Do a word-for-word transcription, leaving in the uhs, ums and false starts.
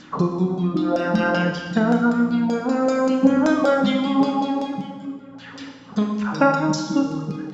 Ku akan menemani.